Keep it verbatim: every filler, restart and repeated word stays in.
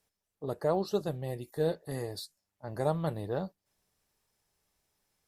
La causa d'Amèrica és, en gran manera